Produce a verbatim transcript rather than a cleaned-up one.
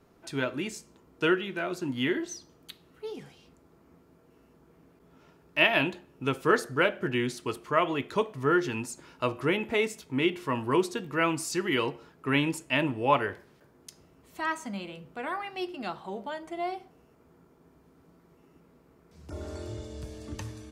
To at least thirty thousand years? Really? And the first bread produced was probably cooked versions of grain paste made from roasted ground cereal, grains, and water. Fascinating, but aren't we making a hoe bun today?